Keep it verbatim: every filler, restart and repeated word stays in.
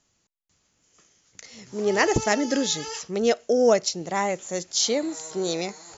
мне надо с вами дружить мне очень нравится чем с ними